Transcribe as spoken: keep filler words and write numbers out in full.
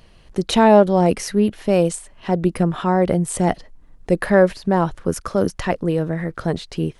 The childlike sweet face had become hard and set. The curved mouth was closed tightly over her clenched teeth.